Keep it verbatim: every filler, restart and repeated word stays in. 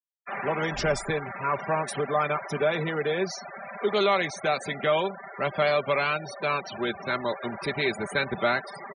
A lot of interest in how France would line up today. Here it is. Hugo Lloris starts in goal. Rafael Varane starts with Samuel Umtiti as the centre-backs.